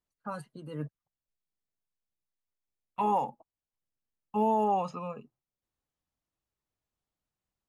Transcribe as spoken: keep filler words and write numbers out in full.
話聞いてる。おー、おー、すごい。